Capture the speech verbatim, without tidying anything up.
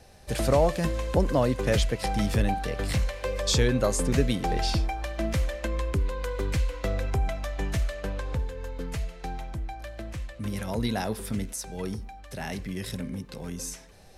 Fragen und neue Perspektiven entdecken. Schön, dass du dabei bist. Wir alle laufen mit zwei, drei Büchern mit uns